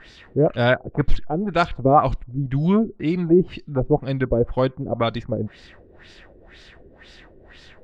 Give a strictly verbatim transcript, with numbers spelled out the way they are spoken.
Ja. Äh, angedacht war auch wie du ähnlich das Wochenende bei Freunden, aber diesmal in